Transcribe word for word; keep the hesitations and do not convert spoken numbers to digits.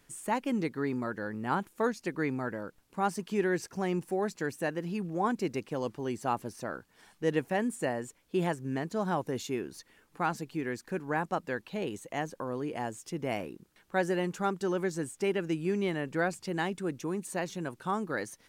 second-degree murder, not first-degree murder. Prosecutors claim Forster said that he wanted to kill a police officer. The defense says he has mental health issues. Prosecutors could wrap up their case as early as today. President Trump delivers his State of the Union address tonight to a joint session of Congress